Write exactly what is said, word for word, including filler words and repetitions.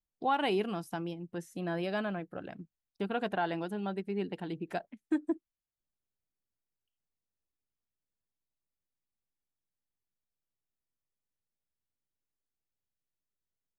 O a reírnos también, pues si nadie gana no hay problema. Yo creo que trabalenguas es más difícil de calificar.